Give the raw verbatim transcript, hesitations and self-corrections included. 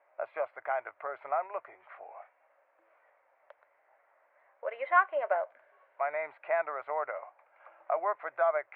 That's just the kind of person I'm looking for. What are you talking about? My name's Candaris Ordo. I work for Davik